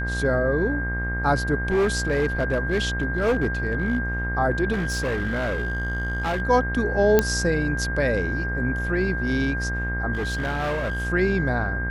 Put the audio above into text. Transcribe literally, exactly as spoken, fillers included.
So, as the poor slave had a wish to go with him, I didn't say no. I got to All Saints Bay in three weeks and was now a free man.